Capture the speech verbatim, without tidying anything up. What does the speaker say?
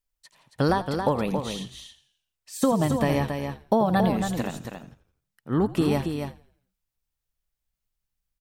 Blood Orange. Suomentaja Oona Nyström. Lukija